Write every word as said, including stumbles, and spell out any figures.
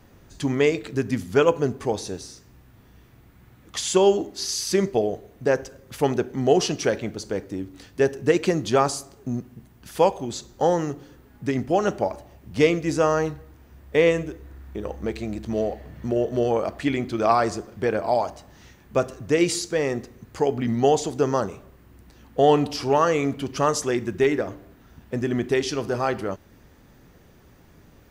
to make the development process so simple that from the motion tracking perspective, that they can just focus on the important part, game design, and you know, making it more, more, more appealing to the eyes, better art. But they spend probably most of the money on trying to translate the data and the limitation of the Hydra